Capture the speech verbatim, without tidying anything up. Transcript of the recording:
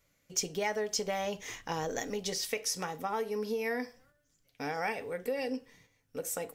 together today. Uh, let me just fix my volume here. All right, we're good. Looks like